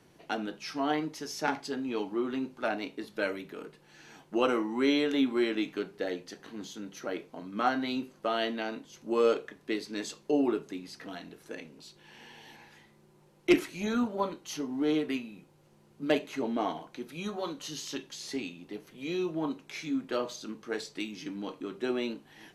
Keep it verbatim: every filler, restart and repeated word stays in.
and the trine to Saturn, your ruling planet, is very good. What a really, really good day to concentrate on money, finance, work, business, all of these kind of things. If you want to really make your mark, if you want to succeed, if you want kudos and prestige in what you're doing,